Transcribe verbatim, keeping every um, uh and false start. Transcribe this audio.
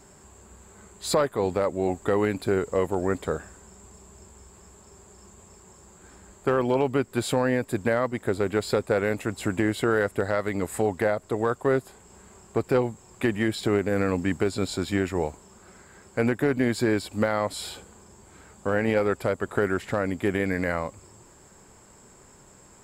cycle that will go into overwinter. They're a little bit disoriented now because I just set that entrance reducer after having a full gap to work with, but they'll get used to it and it'll be business as usual. And the good news is mouse or any other type of critters trying to get in and out,